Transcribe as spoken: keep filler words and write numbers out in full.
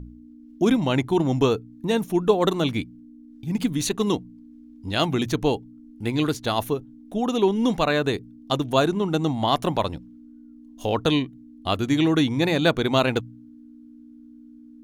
ഒരു മണിക്കൂർ മുമ്പ് ഞാൻ ഫുഡ് ഓഡർ നൽകി, എനിക്ക് വിശക്കുന്നു. ഞാൻ വിളിച്ചപ്പോ നിങ്ങളുടെ സ്റ്റാഫ് കൂടുതൽ ഒന്നും പറയാതെ അത് വരുന്നുണ്ടെന്ന് മാത്രം പറഞ്ഞു. ഹോട്ടൽ അതിഥികളോട് ഇങ്ങനെയല്ല പെരുമാറേണ്ടത്.